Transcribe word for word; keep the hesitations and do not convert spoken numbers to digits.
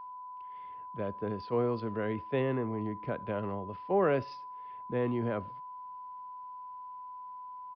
that the soils are very thin, and when you cut down all the forests, then you have